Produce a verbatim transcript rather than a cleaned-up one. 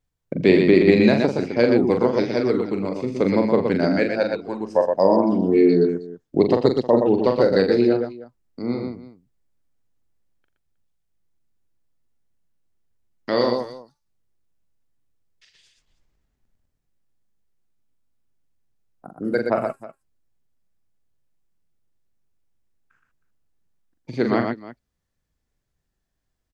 ب- ب- بالنفس الحلو وبالروح الحلوه اللي كنا واقفين في المطبخ بنعملها، اللي كله فرحان و... وطاقه حب وطاقه ايجابيه. امم. اه. عندك حق. اتفق معاك.